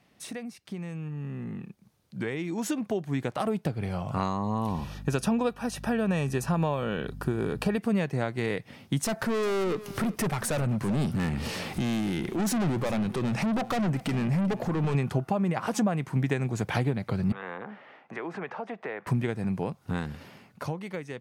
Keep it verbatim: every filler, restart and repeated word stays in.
실행시키는 뇌의 웃음보 부위가 따로 있다 그래요. 아. 그래서 천구백팔십팔 년에 이제 삼월 그 캘리포니아 대학의 이차크 프리트 박사라는 분이 네. 이 웃음을 유발하는 또는 행복감을 느끼는 행복 호르몬인 도파민이 아주 많이 분비되는 곳을 발견했거든요. 네. 이제 웃음이 터질 때 분비가 되는 곳. 네. 거기가 이제